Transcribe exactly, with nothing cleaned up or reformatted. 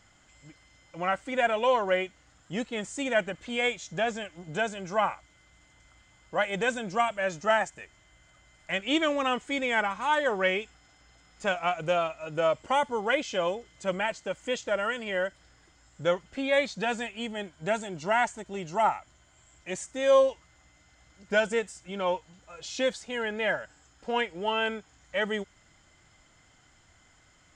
when I feed at a lower rate, you can see that the pH doesn't, doesn't drop, right? It doesn't drop as drastic. And even when I'm feeding at a higher rate, to uh, the, the proper ratio to match the fish that are in here, the pH doesn't even, doesn't drastically drop. It still does its, you know, uh, shifts here and there, zero point one every